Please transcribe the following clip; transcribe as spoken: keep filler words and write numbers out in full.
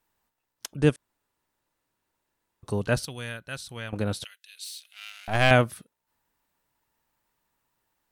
difficult. That's the way. That's the way I'm gonna start this. I have